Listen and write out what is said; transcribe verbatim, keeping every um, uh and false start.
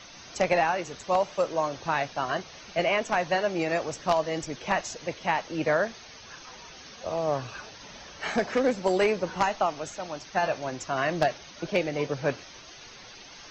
Check it out. He's a twelve foot long python. An anti-venom unit was called in to catch the cat eater. Oh. Crews believe the python was someone's pet at one time, but became a neighborhood